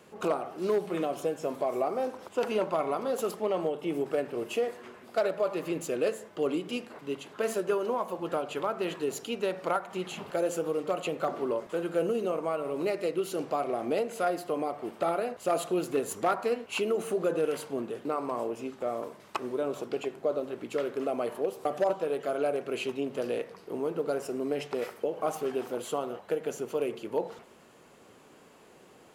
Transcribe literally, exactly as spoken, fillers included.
clar, nu prin absență în Parlament, să fie în Parlament, să spună motivul pentru ce, care poate fi înțeles politic. Deci P S D-ul nu a făcut altceva, deci deschide practici care se vor întoarce în capul lor. Pentru că nu e normal în România, te-ai dus în Parlament, să ai stomacul tare, să asculți dezbateri și nu fugă de răspundere. N-am auzit ca Ungureanu să plece cu coada între picioare când a mai fost. Rapoartele care le are președintele în momentul în care se numește o astfel de persoană, cred că sunt fără echivoc.